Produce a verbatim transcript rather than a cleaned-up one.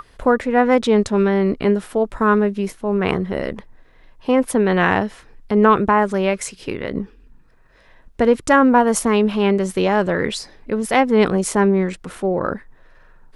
Portrait of a gentleman in the full prime of youthful manhood, handsome enough, and not badly executed. But if done by the same hand as the others, it was evidently some years before.